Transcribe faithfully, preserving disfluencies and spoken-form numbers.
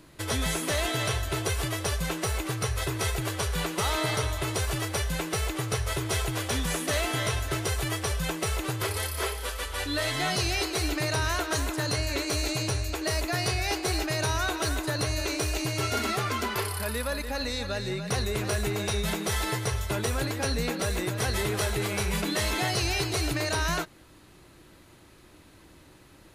खली वली खली वली खली वली खली वली खली वली खली वली ले गई दिल मेरा।